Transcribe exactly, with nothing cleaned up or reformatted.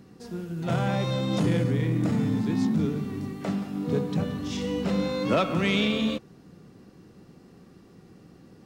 Like cherries, it's good to touch the green.